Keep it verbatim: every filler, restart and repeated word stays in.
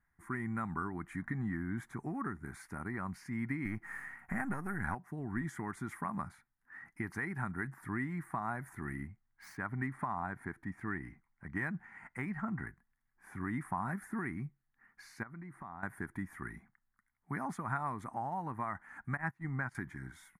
free number which you can use to order this study on C D and other helpful resources from us. It's eight hundred, three five three, seven five five three. Again, eight hundred, three five three, seven five five three. We also house all of our Matthew messages